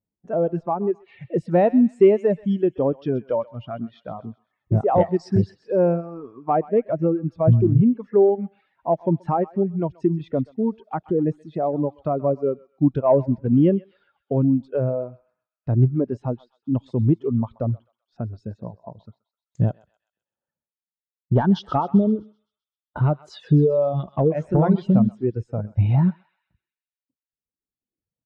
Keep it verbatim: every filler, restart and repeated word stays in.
Aber das waren jetzt, es werden sehr, sehr viele Deutsche dort wahrscheinlich starten. Ist ja, ja auch ja, jetzt nicht äh, weit weg, also in zwei mhm. Stunden hingeflogen, auch vom Zeitpunkt noch ziemlich ganz gut. Aktuell lässt sich ja auch noch teilweise gut draußen trainieren und äh, dann nimmt man das halt noch so mit und macht dann seine Saisonpause. Ja. Jan Stratmann hat für auf Langdistanz wird es sein. Ja.